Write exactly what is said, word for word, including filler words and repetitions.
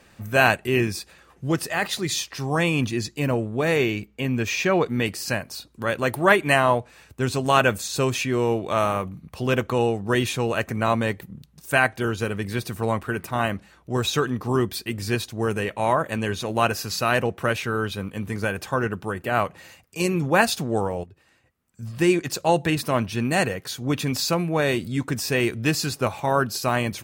that is what's actually strange is in a way in the show it makes sense, right? Like right now there's a lot of socio uh, political, racial, economic factors that have existed for a long period of time where certain groups exist where they are, and there's a lot of societal pressures and, and things that it's harder to break out. In Westworld, they it's all based on genetics, which in some way you could say this is the hard science